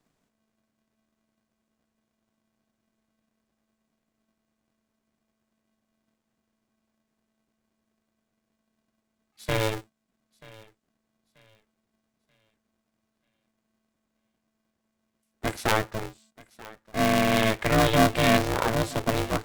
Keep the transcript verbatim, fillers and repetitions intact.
Exacto, exacto. Eh, creo yo que es algo súper importante.